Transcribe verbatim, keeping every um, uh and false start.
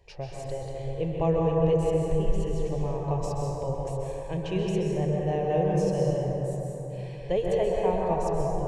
Trusted in borrowing bits and pieces from our gospel books and using them in their own sermons. They take our gospel